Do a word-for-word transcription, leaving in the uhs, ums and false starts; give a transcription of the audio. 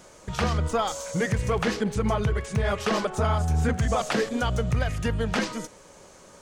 Traumatized, niggas fell victim to my lyrics now traumatized. Simply by spitting, I've been blessed, giving riches.